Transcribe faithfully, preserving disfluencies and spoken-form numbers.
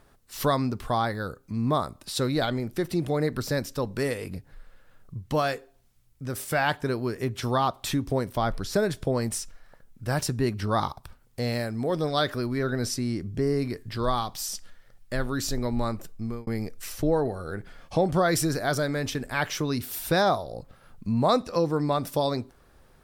from the prior month. So yeah, I mean, fifteen point eight percent still big, but the fact that it w- it dropped two point five percentage points, that's a big drop. And more than likely, we are going to see big drops every single month moving forward. Home prices, as I mentioned, actually fell month over month, falling